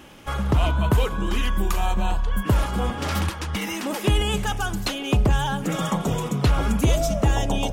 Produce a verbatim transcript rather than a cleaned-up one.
Papa kono ibu baba. Mufirika pamfirika. Ndiye chidani